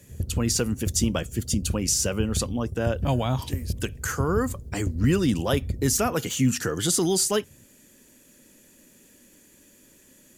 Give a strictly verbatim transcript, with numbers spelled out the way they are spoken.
twenty-seven fifteen by fifteen twenty-seven or something like that. Oh, wow. Jeez. The curve, I really like. It's not like a huge curve. It's just a little slight.